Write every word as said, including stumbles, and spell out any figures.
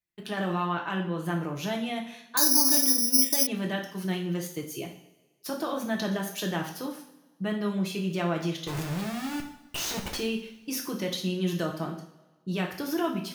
deklarowała albo zamrożenie, albo wręcz zmniejszenie wydatków na inwestycje. Co to oznacza dla sprzedawców? Będą musieli działać jeszcze szybciej i skuteczniej niż dotąd. Jak to zrobić?